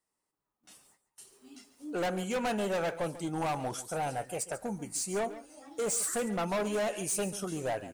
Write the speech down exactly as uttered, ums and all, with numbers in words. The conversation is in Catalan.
La millor manera de continuar mostrant aquesta convicció és fent memòria i sent solidari.